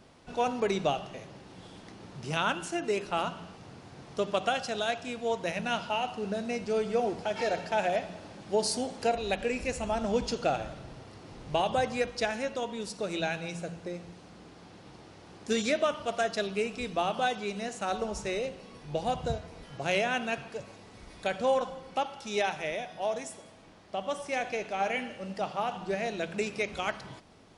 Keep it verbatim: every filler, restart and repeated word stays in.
कौन बड़ी बात है। ध्यान से देखा तो पता चला कि वो दहना हाथ उन्होंने जो यूँ उठा के रखा है वो सूख कर लकड़ी के समान हो चुका है। बाबा जी अब चाहे तो भी उसको हिला नहीं सकते। तो ये बात पता चल गई कि बाबा जी ने सालों से बहुत भयानक कठोर तप किया है और इस तपस्या के कारण उनका हाथ जो है लकड़ी के काट